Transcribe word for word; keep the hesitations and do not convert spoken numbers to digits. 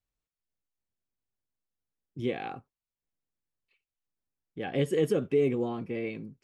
Yeah. Yeah, it's it's a big long game